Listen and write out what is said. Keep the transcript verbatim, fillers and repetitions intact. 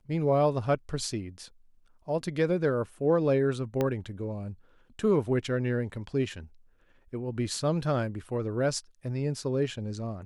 Meanwhile, the hut proceeds. Altogether there are four layers of boarding to go on, two of which are nearing completion. It will be some time before the rest and the insulation is on.